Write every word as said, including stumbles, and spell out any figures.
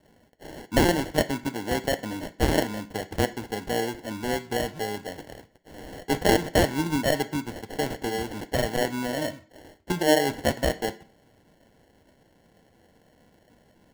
Living and helping people wake up and inspire them to progress their goals and live their very best. It's time to start reading other people's success stories and start writing your own. People always talk about this